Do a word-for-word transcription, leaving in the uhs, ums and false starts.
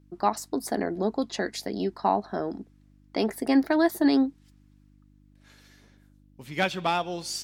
gospel-centered local church that you call home. Thanks again for listening. Well, if you got your Bibles,